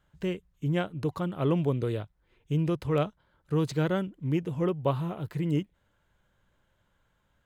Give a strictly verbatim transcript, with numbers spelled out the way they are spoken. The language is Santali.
ᱛᱮ ᱤᱧᱟᱹᱜ ᱫᱳᱠᱟᱱ ᱟᱞᱚᱢ ᱵᱚᱱᱫᱚᱭᱟ ᱾ ᱤᱧ ᱫᱚ ᱛᱷᱚᱲᱟ ᱨᱳᱡᱜᱟᱨᱟᱱ ᱢᱤᱫ ᱦᱚᱲ ᱵᱟᱦᱟ ᱟᱹᱠᱷᱨᱤᱧᱤᱡ ᱾